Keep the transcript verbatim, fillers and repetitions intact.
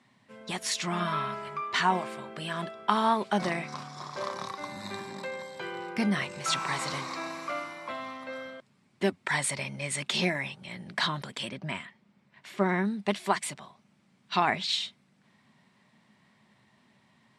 yet strong and powerful beyond all other. Good night, Mister President. The President is a caring and complicated man. Firm but flexible. Harsh